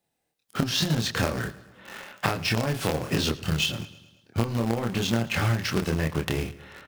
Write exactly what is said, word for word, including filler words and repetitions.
whose sin is covered. How joyful is a person whom the Lord does not charge with iniquity,